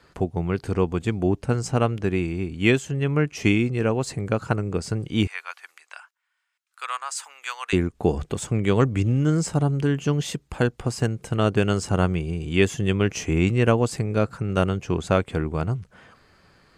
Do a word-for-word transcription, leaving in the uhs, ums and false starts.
복음을 들어보지 못한 사람들이 예수님을 죄인이라고 생각하는 것은 이해가 됩니다. 그러나 성경을 읽고 또 성경을 믿는 사람들 중 십팔 퍼센트나 되는 사람이 예수님을 죄인이라고 생각한다는 조사 결과는